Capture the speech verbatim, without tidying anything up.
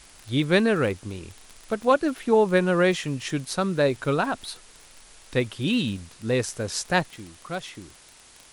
Ye venerate me, but what if your veneration should some day collapse? Take heed lest a statue crush you.